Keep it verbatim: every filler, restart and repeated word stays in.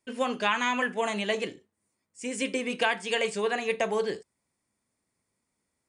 cellphone காணாமல் போன நிலையில் சிசிடிவி காட்சிகளை சோதனையிட்ட போது